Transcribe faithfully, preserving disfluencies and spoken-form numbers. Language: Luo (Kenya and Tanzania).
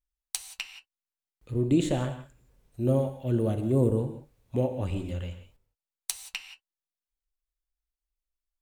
Rudisha no olwar nyoro mo ohinyore.